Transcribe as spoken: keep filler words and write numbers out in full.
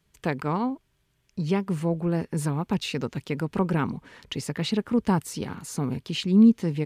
tego, jak w ogóle załapać się do takiego programu. Czy jest jakaś rekrutacja, są jakieś limity